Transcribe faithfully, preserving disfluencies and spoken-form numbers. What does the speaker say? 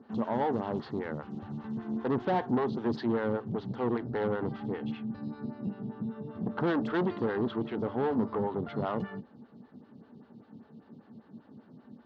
to all the ice here, but in fact most of this year was totally barren of fish. The current tributaries, which are the home of golden trout,